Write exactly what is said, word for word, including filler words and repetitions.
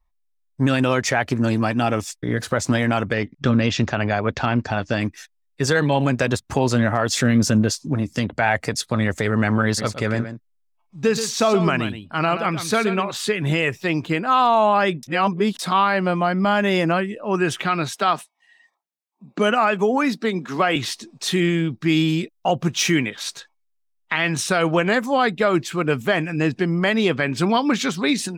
million dollar check, even though you might not have, you expressed that you're not a big donation kind of guy with time kind of thing. Is there a moment that just pulls on your heartstrings and just when you think back, it's one of your favorite memories of giving? There's, There's so, so many. many. And, and I'm, I'm certainly not sitting here thinking, oh, I, I'm big time and my money and I, all this kind of stuff. But I've always been graced to be opportunist. And so whenever I go to an event, and there's been many events, and one was just recent,